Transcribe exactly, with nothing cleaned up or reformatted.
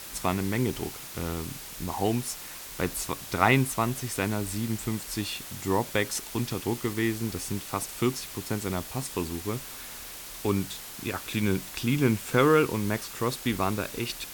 Es war eine Menge Druck. Äh, Mahomes bei dreiundzwanzig seiner siebenundfünfzig Dropbacks unter Druck gewesen. Das sind fast vierzig Prozent seiner Passversuche. Und ja, Cleveland Farrell und Max Crosby waren da echt